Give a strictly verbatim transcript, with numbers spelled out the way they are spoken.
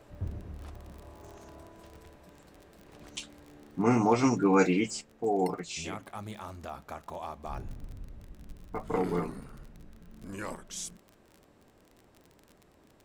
Мы можем говорить по-орочи. Попробуем.